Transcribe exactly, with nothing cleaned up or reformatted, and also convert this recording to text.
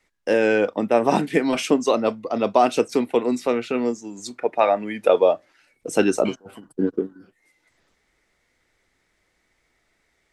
Äh, und dann waren wir immer schon so an der, an der Bahnstation von uns, waren wir schon immer so super paranoid, aber das hat jetzt alles auch funktioniert irgendwie.